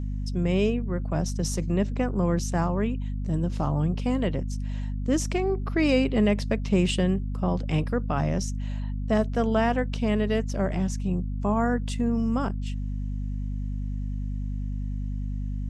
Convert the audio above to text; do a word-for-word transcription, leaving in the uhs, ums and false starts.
may request a significant lower salary than the following candidates. This can create an expectation called anchor bias that the latter candidates are asking far too much.